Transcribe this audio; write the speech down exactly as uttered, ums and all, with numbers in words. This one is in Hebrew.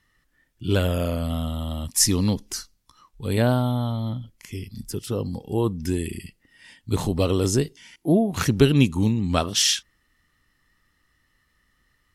לציונות. הוא היה כניצול שואה מאוד uh, מחובר לזה. הוא חיבר ניגון מרש,